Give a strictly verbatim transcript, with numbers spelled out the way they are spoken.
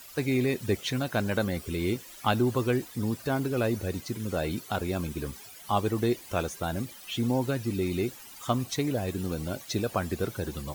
കർണാടകയിലെ ദക്ഷിണ കന്നഡ മേഖലയെ അലൂപകൾ നൂറ്റാണ്ടുകളായി ഭരിച്ചിരുന്നതായി അറിയാമെങ്കിലും അവരുടെ തലസ്ഥാനം ഷിമോഗ ജില്ലയിലെ ഹംഛയിലായിരുന്നുവെന്ന് ചില പണ്ഡിതർ കരുതുന്നു.